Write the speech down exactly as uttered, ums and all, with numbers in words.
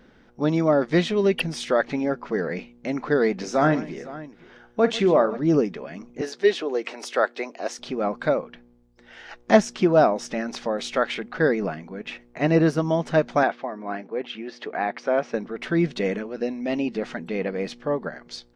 When you are visually constructing your query in Query Design View, what you are really doing is visually constructing S Q L code. S Q L stands for Structured Query Language, and it is a multi-platform language used to access and retrieve data within many different database programs.